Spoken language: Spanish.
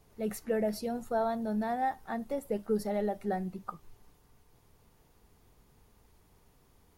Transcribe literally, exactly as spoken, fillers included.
La exploración fue abandonada antes de cruzar el Atlántico.